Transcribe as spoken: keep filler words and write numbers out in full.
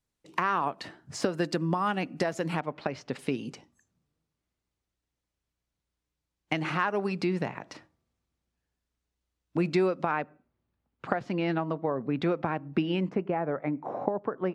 out so the demonic doesn't have a place to feed. And how do we do that? We do it by pressing in on the word. We do it by being together and corporately